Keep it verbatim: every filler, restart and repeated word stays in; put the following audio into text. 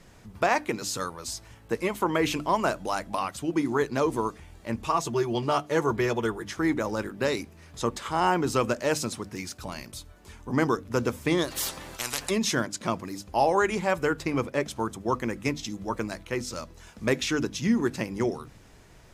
back into service, the information on that black box will be written over and possibly will not ever be able to be retrieved at a later date. So time is of the essence with these claims. Remember, the defense and the insurance companies already have their team of experts working against you, working that case up. Make sure that you retain yours.